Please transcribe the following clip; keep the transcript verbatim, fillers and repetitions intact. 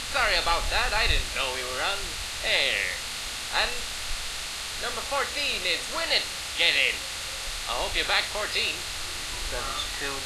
Sorry about that, I didn't know we were on air. And number fourteen is Win It, Get In. I hope you're back, fourteen. That is killed.